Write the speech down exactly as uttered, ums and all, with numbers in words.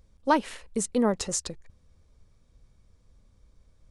Life is inartistic.